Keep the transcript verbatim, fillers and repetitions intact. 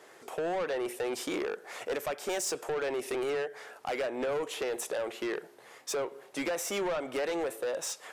support anything here. And if I can't support anything here, I got no chance down here. So do you guys see where I'm getting with this?